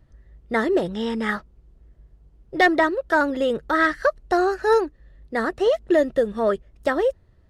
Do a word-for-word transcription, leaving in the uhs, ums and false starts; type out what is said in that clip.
Nói mẹ nghe nào. Đom Đóm con liền oa khóc to hơn. Nó thét lên từng hồi, chói